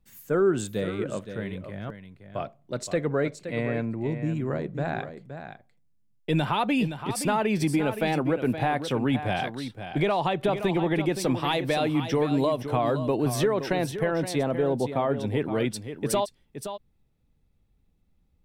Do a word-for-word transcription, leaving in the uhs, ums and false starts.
Thursday, Thursday of training camp. Of training camp. But let's but take a break, take a break and we'll and be right we'll back. Be right back. In the hobby, In the hobby, it's not easy it's being not a fan of ripping packs or repacks. We get all hyped up thinking we're going to get some high-value Jordan Love card, but with zero transparency on available cards and hit rates, it's all...